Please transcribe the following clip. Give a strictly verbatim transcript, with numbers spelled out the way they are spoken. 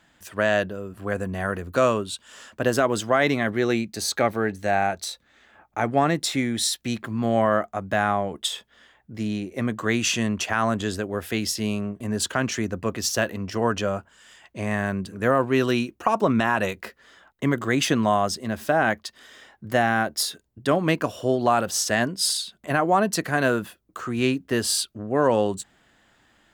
thread of where the narrative goes. But as I was writing, I really discovered that I wanted to speak more about the immigration challenges that we're facing in this country. The book is set in Georgia, and there are really problematic immigration laws in effect that don't make a whole lot of sense. And I wanted to kind of create this world